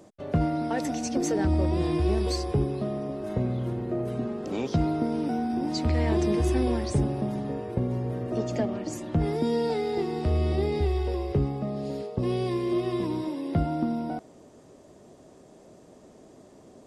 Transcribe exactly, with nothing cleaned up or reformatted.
Artık hiç kimseden korkmuyorum, biliyor musun? Niye ki? Çünkü hayatımda sen varsın. İyi ki de varsın.